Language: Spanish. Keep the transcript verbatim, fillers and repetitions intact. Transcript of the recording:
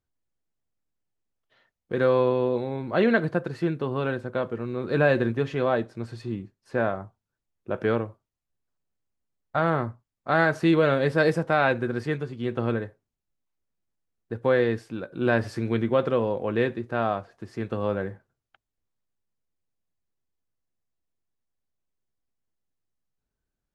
Pero um, hay una que está a trescientos dólares acá, pero no, es la de treinta y dos gigabytes. No sé si sea la peor. Ah, ah, sí, bueno, esa, esa está entre trescientos y quinientos dólares. Después la, la de cincuenta y cuatro O L E D está a setecientos dólares.